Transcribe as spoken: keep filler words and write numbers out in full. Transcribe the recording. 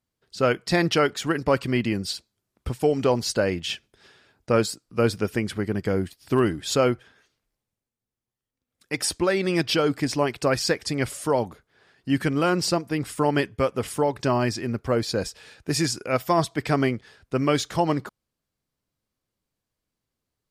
So, ten jokes written by comedians, performed on stage. Those those are the things we're going to go through. So, explaining a joke is like dissecting a frog. You can learn something from it, but the frog dies in the process. This is uh, fast becoming the most common